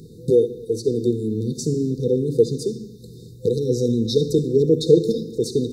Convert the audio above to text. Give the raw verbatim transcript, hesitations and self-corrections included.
that is going to give you maximum pedaling efficiency. It has an injected rubber toe cap that's going to